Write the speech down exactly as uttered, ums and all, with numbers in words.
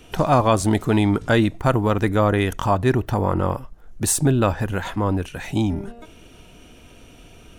تا آغاز می‌کنیم ای پروردگار قادر و توانا. بسم الله الرحمن الرحیم.